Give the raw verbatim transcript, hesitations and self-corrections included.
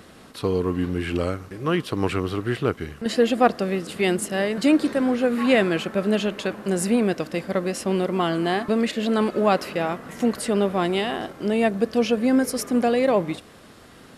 co robimy źle, no i co możemy zrobić lepiej. Myślę, że warto wiedzieć więcej. Dzięki temu, że wiemy, że pewne rzeczy, nazwijmy to, w tej chorobie są normalne, bo myślę, że nam ułatwia funkcjonowanie, no i jakby to, że wiemy, co z tym dalej robić.